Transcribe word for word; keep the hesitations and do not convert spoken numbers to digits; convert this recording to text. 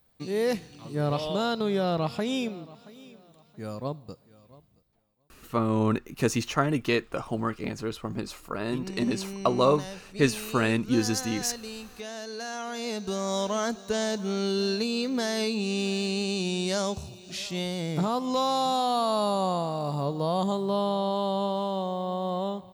إيه يا رحمن يا رحيم يا رب. Phone, because he's trying to get the homework answers from his friend, and his I love his friend uses these. Allah, Allah, Allah.